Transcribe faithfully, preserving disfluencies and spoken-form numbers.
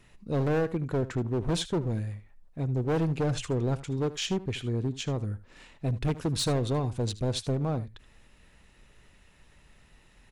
Alaric and Gertrude were whisked away, and the wedding guests were left to look sheepishly at each other and take themselves off as best they might.